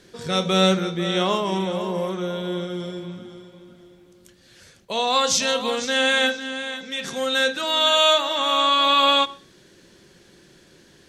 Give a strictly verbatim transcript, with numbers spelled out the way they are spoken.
خبر بیاره. عاشقونه میخونه دعا